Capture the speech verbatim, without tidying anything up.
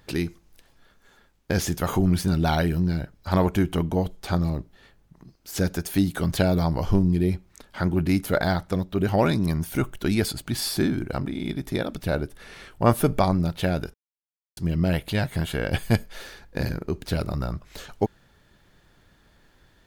situation med sina lärjungar. Han har varit ute och gått, han har sett ett fikonträd och han var hungrig. Han går dit för att äta något och det har ingen frukt och Jesus blir sur, han blir irriterad på trädet och han förbannar trädet. Mer märkliga kanske uppträdanden. Och